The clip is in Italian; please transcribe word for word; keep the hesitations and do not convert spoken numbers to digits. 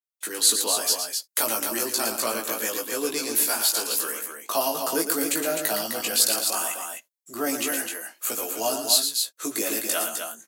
Drill Supplies. Count on real-time product availability and fast delivery. Call click Grainger dot com or just stop by. Grainger, for the ones who get it done.